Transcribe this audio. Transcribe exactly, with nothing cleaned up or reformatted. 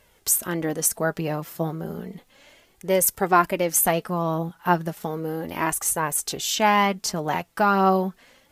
under the Scorpio full moon. This provocative cycle of the full moon asks us to shed, to let go,